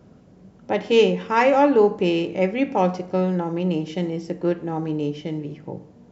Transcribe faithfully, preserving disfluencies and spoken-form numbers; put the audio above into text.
But hey, high or low pay, every political nomination is a good nomination, we hope.